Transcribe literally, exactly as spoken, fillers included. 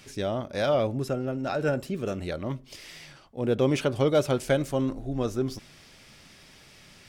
Ja, ja, muss dann eine Alternative dann her, ne? Und der Domi schreibt, Holger ist halt Fan von Homer Simpson.